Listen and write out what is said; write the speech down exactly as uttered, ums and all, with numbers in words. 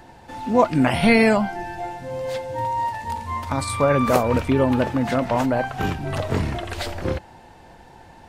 What in the hell? I swear to God, if you don't let me jump on that...